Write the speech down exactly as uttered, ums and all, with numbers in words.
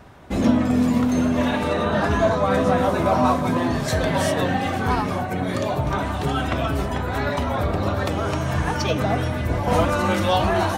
I'll take that.